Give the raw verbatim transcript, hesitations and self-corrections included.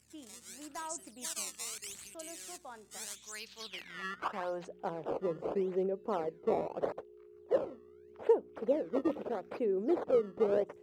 T. Without beating. ষোলোশো পঞ্চাশ. We're grateful that you chose us when choosing a podcast. So, today we get to talk to Mister Derek